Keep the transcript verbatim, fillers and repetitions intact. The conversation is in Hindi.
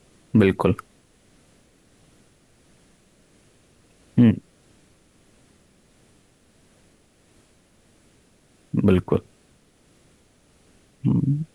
बिल्कुल। हम्म। बिल्कुल। हम्म।